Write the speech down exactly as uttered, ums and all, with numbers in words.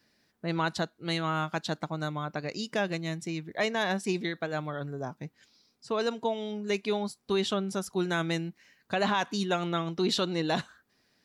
May mga chat, may mga ka-chat ako na mga taga-Ika, ganyan, Xavier. Ay, na, Xavier pala, more on lalaki. So, alam kong, like, yung tuition sa school namin, kalahati lang ng tuition nila.